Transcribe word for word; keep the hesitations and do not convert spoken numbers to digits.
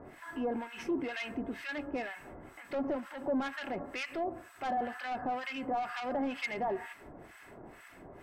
y el municipio, las instituciones quedan. Entonces, un poco más de respeto para los trabajadores y trabajadoras en general.